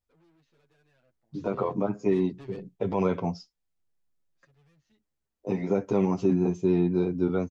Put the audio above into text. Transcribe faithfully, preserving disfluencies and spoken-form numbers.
Oui, oui, c'est la dernière réponse. D'accord, C'est ben c'est des, une très bonne réponse. c'est des Vinci? Exactement, c'est c'est de, de